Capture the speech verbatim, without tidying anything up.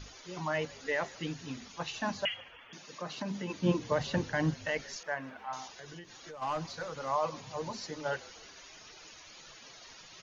yeah, my way of thinking. Questions, question thinking, question context, and uh, ability to answer, they're all almost similar.